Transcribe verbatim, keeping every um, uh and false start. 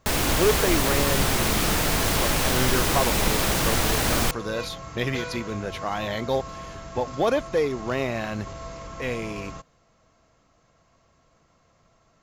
What if they ran like, probably an appropriate term for this? Maybe it's even the triangle. But what if they ran a